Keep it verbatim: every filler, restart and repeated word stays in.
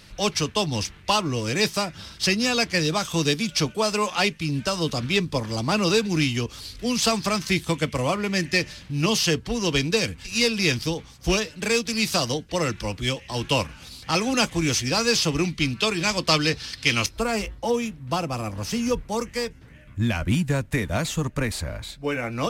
ocho tomos, Pablo Ereza, señala que debajo de dicho cuadro hay pintado también por la mano de Murillo un San Francisco que probablemente no se pudo vender y el lienzo fue reutilizado por el propio autor. Algunas curiosidades sobre un pintor inagotable que nos trae hoy Bárbara Rosillo porque... La vida te da sorpresas. Buenas noches.